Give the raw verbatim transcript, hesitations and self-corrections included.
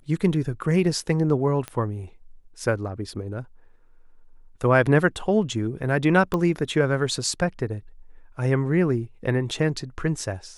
"You can do the greatest thing in the world for me," said Labismena. "Though I have never told you, and I do not believe that you have ever suspected it, I am really an enchanted princess."